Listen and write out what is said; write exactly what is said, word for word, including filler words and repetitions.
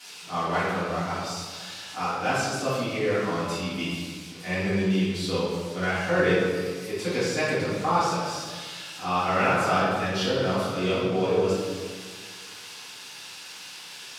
uh, right in front of our house. Uh, that's the stuff you hear on T V and in the news. So when I heard it, it took a second to process. Uh, I ran outside, and sure enough, a young boy was